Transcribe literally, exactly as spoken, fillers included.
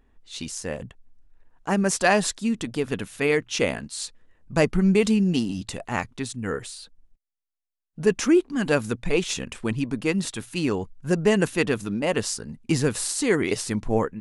she said. "I must ask you to give it a fair chance by permitting me to act as nurse. The treatment of the patient when he begins to feel the benefit of the medicine is of serious importance.